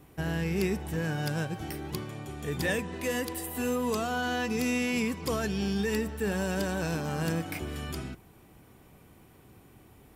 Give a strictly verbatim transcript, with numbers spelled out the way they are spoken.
دقت ثواني طلتك